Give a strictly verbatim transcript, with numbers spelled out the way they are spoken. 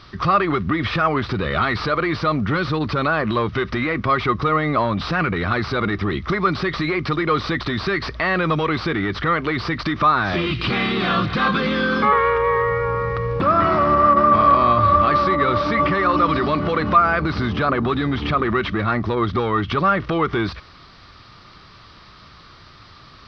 Cloudy with brief showers today. High seventy, some drizzle tonight. Low fifty-eight, partial clearing on Saturday. High seventy-three. Cleveland sixty-eight, Toledo sixty-six, and in the Motor City, it's currently sixty-five. C K L W. C K L W one forty-five. This is Johnny Williams, Charlie Rich behind closed doors. July fourth is